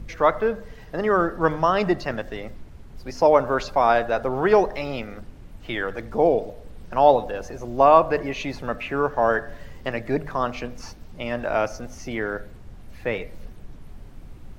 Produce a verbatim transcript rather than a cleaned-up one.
instructive. And then you reminded Timothy, as we saw in verse five, that the real aim here, the goal in all of this, is love that issues from a pure heart and a good conscience and a sincere faith.